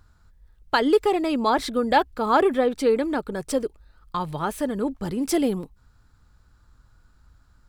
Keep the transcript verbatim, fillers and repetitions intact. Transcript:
Pallikaranai Marsh గుండా car drive చేయడం నాకు నచ్చదు. ఆ వాసనను భరించలేము.